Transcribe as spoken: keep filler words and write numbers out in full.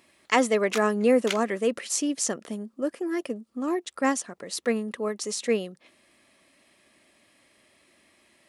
As they were drawing near the water, they perceived something looking like a large grasshopper springing towards the stream.